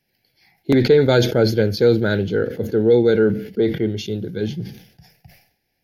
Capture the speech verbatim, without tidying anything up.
He became vice president and sales manager of the Rohlweder bakery machine division.